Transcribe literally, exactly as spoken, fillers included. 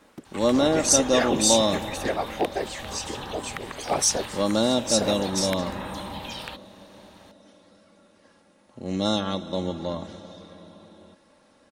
وما قدر الله وما قدر الله وما عظم الله.